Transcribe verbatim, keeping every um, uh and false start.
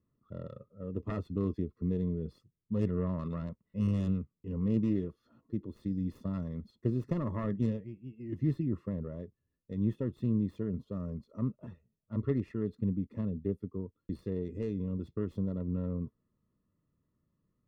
uh, uh, the possibility of committing this later on, right? And, you know, maybe if people see these signs, because it's kind of hard, you know, if you see your friend, right, and you start seeing these certain signs, I'm I'm pretty sure it's going to be kind of difficult to say, hey, you know, this person that I've known